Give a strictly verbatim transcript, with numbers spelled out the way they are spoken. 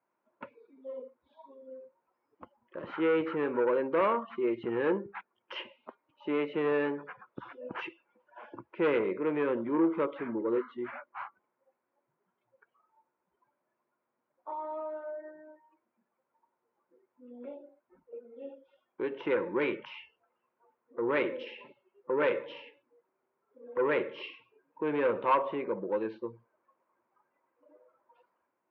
자, 씨에이치는 뭐가 된다? 씨에이치는 씨에이치는 오케이. 그러면 요렇게 합치면 뭐가 됐지? 그렇지. rich, rich, rich, rich. 그러면 다 합치니까 뭐가 됐어?